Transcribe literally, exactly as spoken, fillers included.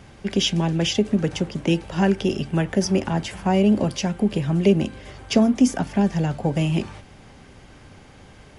के शिमाल मशरिक में बच्चों की देखभाल के एक मरकज में आज फायरिंग और चाकू के हमले में चौंतीस अफराद हलाक हो गए हैं।